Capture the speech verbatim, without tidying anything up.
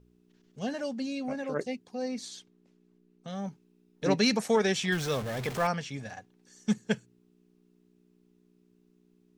When it'll be, when That's it'll right. take place, well, it'll be before this year's over. I can promise you that.